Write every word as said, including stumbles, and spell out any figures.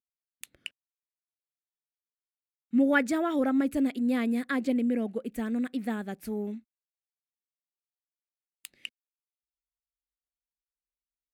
Mũgwanja wahũra maita na inyanya anja nĩ mĩrongo ĩtano na ithathatũ.